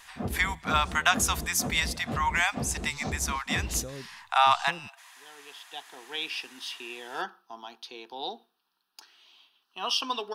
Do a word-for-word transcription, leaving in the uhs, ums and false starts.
few uh, products of this PhD program sitting in this audience. Uh, and various decorations here on my table. You know, some of the